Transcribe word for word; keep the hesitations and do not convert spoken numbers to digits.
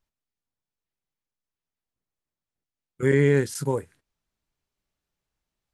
ええ、すごい。